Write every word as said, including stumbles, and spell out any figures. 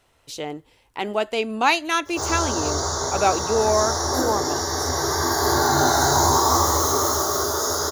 and what they might not be telling you about your hormones.